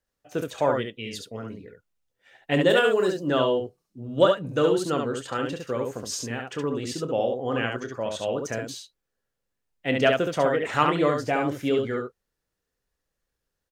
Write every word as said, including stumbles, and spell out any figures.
the target is on the year. And then I want to know what those numbers, time to throw from snap to release of the ball on average across all attempts, and depth of target, how many yards down the field you're